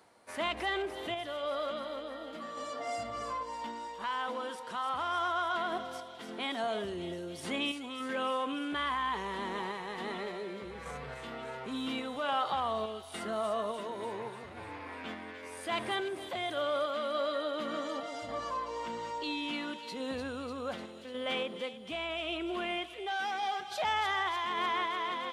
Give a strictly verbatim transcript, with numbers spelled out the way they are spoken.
Second fiddle, I was caught in a losing romance. You were also second fiddle. You too played the game with no chance.